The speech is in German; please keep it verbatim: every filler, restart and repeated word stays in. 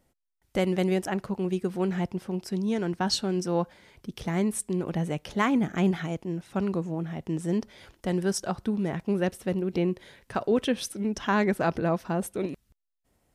Denn wenn wir uns angucken, wie Gewohnheiten funktionieren und was schon so die kleinsten oder sehr kleine Einheiten von Gewohnheiten sind, dann wirst auch du merken, selbst wenn du den chaotischsten Tagesablauf hast und